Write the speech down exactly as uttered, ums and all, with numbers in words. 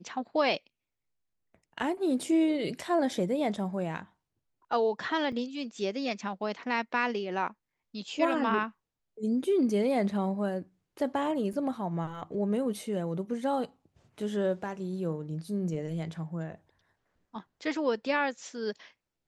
唱会。啊，你去看了谁的演唱会啊？呃，我看了林俊杰的演唱会，他来巴黎了，你去了哇，林吗？林俊杰的演唱会在巴黎这么好吗？我没有去，我都不知道，就是巴黎有林俊杰的演唱会。哦，这是我第二次，